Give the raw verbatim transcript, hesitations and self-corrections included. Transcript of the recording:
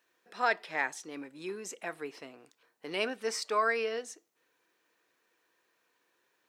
Podcast name of Use Everything. The name of this story is